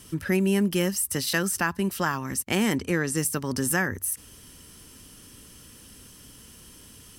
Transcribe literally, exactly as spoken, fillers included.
premium gifts to show-stopping flowers and irresistible desserts.